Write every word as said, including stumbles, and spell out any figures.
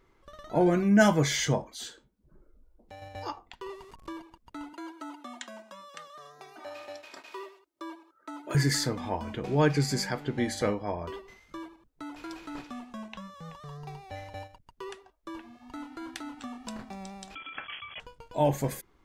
Oh, another shot. Why is this so hard? Why does this have to be so hard? Oh, for